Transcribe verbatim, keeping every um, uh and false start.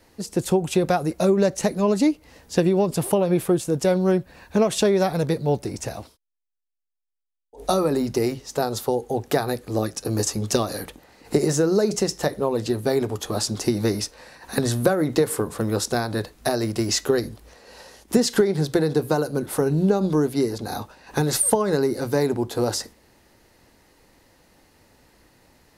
Just to talk to you about the OLED technology. So if you want to follow me through to the demo room, and I'll show you that in a bit more detail. O L E D stands for Organic Light Emitting Diode. It is the latest technology available to us in T Vs and is very different from your standard L E D screen. This screen has been in development for a number of years now and is finally available to us.